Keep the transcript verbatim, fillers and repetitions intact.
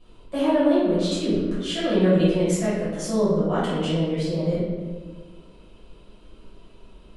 They have a language, too. Surely nobody can expect that the soul of the Watcher should understand it.